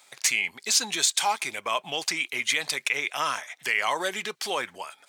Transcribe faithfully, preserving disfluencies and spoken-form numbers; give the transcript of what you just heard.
team isn't just talking about multi-agentic A I. They already deployed one.